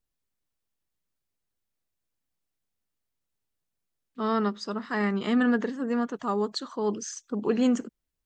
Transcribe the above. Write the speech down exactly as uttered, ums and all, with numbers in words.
اه انا بصراحة يعني ايام المدرسة دي ما تتعوضش خالص. طب قولي انت